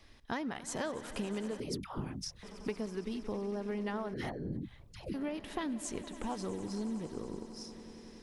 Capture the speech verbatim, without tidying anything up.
I myself came into these parts because the people every now and then take a great fancy to puzzles and riddles.